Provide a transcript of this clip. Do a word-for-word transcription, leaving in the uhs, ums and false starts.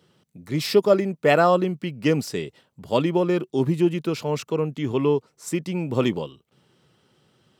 গ্রীষ্মকালীন প্যারালিম্পিক গেমসে ভলিবলের অভিযোজিত সংস্করণটি হল সিটিং ভলিবল।